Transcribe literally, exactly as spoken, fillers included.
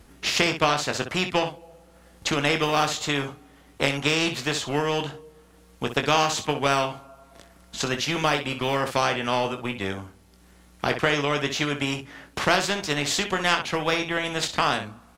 shape us as a people, to enable us to engage this world with the gospel well, so that you might be glorified in all that we do. I pray, Lord, that you would be present in a supernatural way during this time.